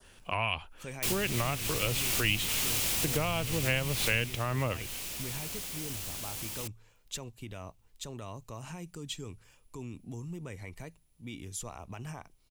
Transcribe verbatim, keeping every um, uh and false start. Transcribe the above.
Ah, were it not for us priests, the gods would have a sad time of it. mười hai tiếp viên và ba phi công. Trong khi đó, trong đó có hai cơ trưởng cùng bốn mươi bảy hành khách bị dọa bắn hạ.